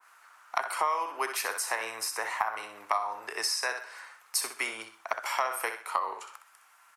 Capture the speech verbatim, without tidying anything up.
A code which attains the Hamming bound is said to be a perfect code.